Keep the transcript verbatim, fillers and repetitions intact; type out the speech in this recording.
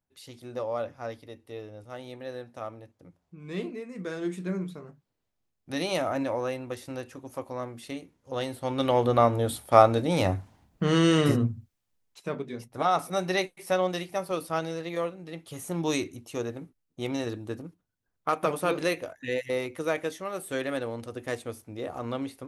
bir şekilde o hare- hareket ettirdiniz. Hani yemin ederim tahmin ettim. Ne ne ne ben öyle bir şey demedim sana. Dedin ya hani olayın başında çok ufak olan bir şey olayın sonunda ne olduğunu anlıyorsun falan dedin ya. Dizi- Hmm. Kitabı diyorsun. Ben aslında direkt sen onu dedikten sonra sahneleri gördüm. Dedim kesin bu itiyor dedim. Yemin ederim dedim. Hatta bu sefer Kitabı bilerek e, kız arkadaşıma da söylemedim onun tadı kaçmasın diye. Anlamıştım.